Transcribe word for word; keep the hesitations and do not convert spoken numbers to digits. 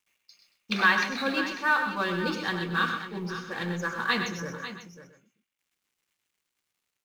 Die meisten Politiker wollen nicht an die Macht, um sich für eine Sache einzusetzen.